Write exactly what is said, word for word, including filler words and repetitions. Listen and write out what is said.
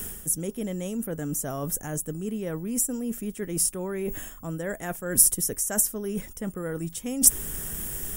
is making a name for themselves, as the media recently featured a story on their efforts to successfully temporarily change